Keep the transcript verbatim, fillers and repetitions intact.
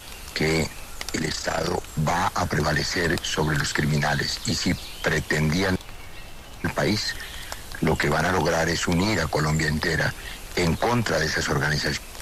que el Estado va a prevalecer sobre los criminales, y si pretendían el país, lo que van a lograr es unir a Colombia entera en contra de esas organizaciones.